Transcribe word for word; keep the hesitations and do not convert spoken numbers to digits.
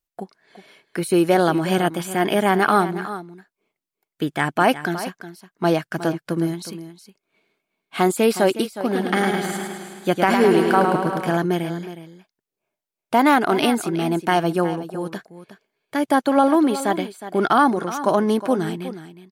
kysyi Vellamo herätessään eräänä aamuna. Pitää paikkansa, majakkatonttu myönsi. Hän seisoi ikkunan ääressä ja tähyili kaukoputkella merelle. Tänään on ensimmäinen päivä joulukuuta. Taitaa tulla lumisade, kun aamurusko on niin punainen.